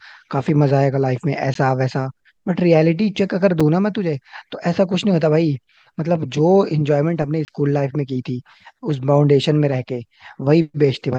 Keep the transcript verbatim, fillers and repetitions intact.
काफी मजा आएगा लाइफ में, ऐसा वैसा। बट रियलिटी चेक अगर दूं ना मैं तुझे, तो ऐसा कुछ नहीं होता भाई। मतलब जो इंजॉयमेंट हमने स्कूल लाइफ में की थी, उस बाउंडेशन में रह के, वही बेस्ट थी